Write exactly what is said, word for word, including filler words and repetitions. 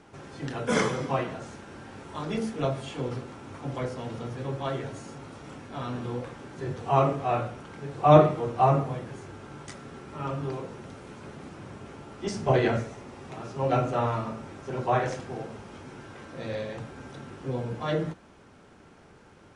similar to zero bias. And this graph shows comparison of the zero bias and Z R R R R bias. And this bias is stronger than zero bias for uh, from I